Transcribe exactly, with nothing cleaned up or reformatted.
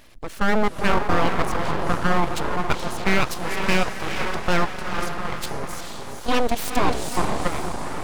The final cowboy was within the origin that his match was not about his fortunes. He understood something.